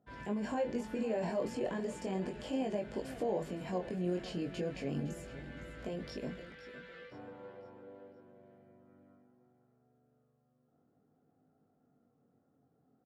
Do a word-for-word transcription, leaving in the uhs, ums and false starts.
And we hope this video helps you understand the care they put forth in helping you achieve your dreams. Thank you.